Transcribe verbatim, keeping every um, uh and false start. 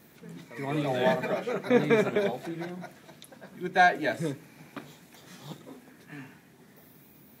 Do you want to use a water brush? Do you want to use an Elfie now? With that, yes.